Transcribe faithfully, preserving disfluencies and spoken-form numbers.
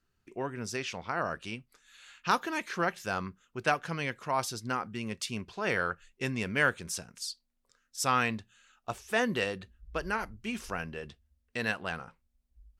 organizational hierarchy, how can I correct them without coming across as not being a team player in the American sense? Signed, Offended but not befriended in Atlanta.